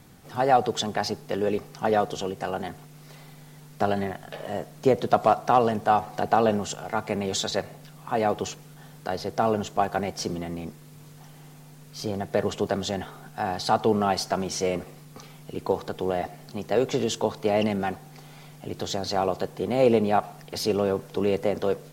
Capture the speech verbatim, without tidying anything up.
hajautuksen käsittely, eli hajautus oli tällainen, tällainen ä, tietty tapa tallentaa tai tallennusrakenne, jossa se hajautus tai se tallennuspaikan etsiminen, niin siinä perustuu tämmöiseen ä, satunnaistamiseen, eli kohta tulee niitä yksityiskohtia enemmän. Eli tosiaan se aloitettiin eilen ja, ja silloin jo tuli eteen tuo